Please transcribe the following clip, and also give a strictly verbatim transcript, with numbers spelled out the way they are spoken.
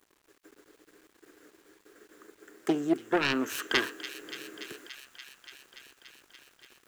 Ты ебанушка.